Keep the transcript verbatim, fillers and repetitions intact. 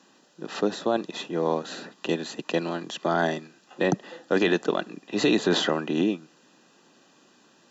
The first one is yours. Okay, the second one is mine. Then, okay, the third one. He said it's a surrounding.